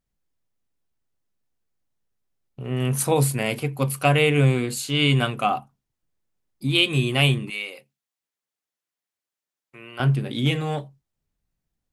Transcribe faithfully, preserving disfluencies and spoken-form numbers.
うん、そうですね。結構疲れるし、なんか、家にいないんで、うんなんていうの、家の